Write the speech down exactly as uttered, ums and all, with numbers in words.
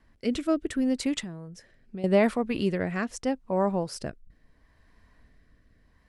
The interval between the two tones may therefore be either a half step or a whole step.